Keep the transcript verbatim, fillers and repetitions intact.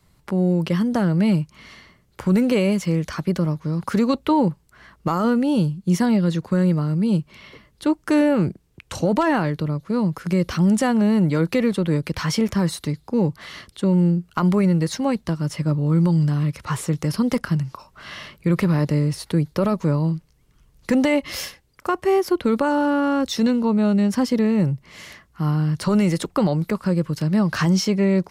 보게 한 다음에 보는 게 제일 답이더라고요. 그리고 또 마음이 이상해가지고 고양이 마음이 조금 더 봐야 알더라고요. 그게 당장은 열 개를 줘도 열 개 다 싫다 할 수도 있고 좀 안 보이는데 숨어 있다가 제가 뭘 먹나 이렇게 봤을 때 선택하는 거 이렇게 봐야 될 수도 있더라고요. 근데 카페에서 돌봐주는 거면은 사실은 아 저는 이제 조금 엄격하게 보자면 간식을